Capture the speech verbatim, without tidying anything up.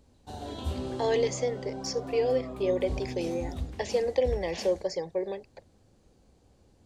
Adolescente, sufrió de fiebre tifoidea, haciendo terminar su educación formal.